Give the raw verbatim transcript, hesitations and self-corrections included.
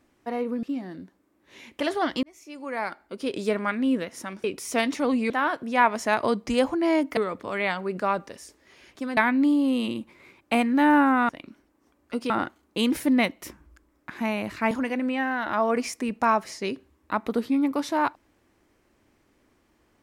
But I European. Τέλος πάντων, είναι σίγουρα okay, οι Γερμανίδες, something. Central Europe, διάβασα ότι έχουν Europe, ωραία, we got this. Και μετά κάνει ένα okay, infinite, έχουν κάνει μια αόριστη παύση από το χίλια εννιακόσια